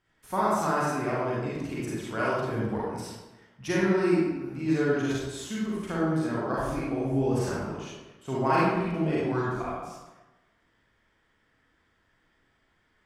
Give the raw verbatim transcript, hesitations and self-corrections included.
Font size of the element indicates its relative importance. Generally, these are just soup of terms in a roughly oval assemblage. So why do people make word clouds?